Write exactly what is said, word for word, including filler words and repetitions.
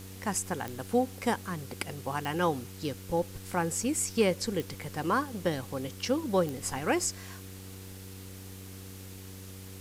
ካስተላለፉ ከአንድ ቀን በኋላ ነው። የፖፕ ፍራንሲስ የትውልድ ከተማ በሆነችው ቦይነስ አይረስ